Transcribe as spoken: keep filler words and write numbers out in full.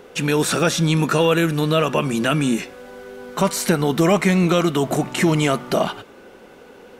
姫を探しに向かわれるのならば南へ。かつてのドラケンガルド国境にあった